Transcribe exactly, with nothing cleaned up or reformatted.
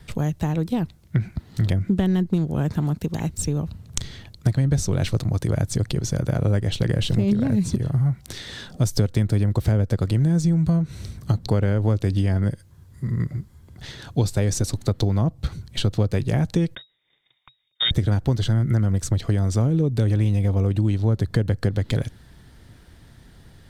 voltál, ugye? Igen. Benned mi volt a motiváció? Nekem egy beszólás volt a motiváció, képzeld el, a leges-legelső motiváció. Aha. Az történt, hogy amikor felvettek a gimnáziumba, akkor volt egy ilyen mm, osztályösszeszoktató nap, és ott volt egy játék. Játékra már pontosan nem, nem emlékszem, hogy hogyan zajlott, de hogy a lényege valahogy új volt, hogy körbe-körbe kellett